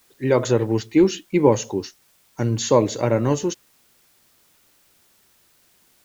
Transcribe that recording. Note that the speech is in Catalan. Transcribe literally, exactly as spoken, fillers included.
Llocs arbustius i boscos, en sòls arenosos.